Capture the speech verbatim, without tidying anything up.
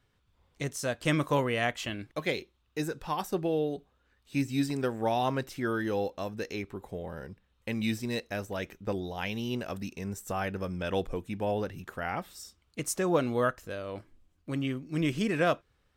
It's a chemical reaction. Okay, is it possible he's using the raw material of the apricorn and using it as like the lining of the inside of a metal Pokeball that he crafts? It still wouldn't work though. When you when you heat it up,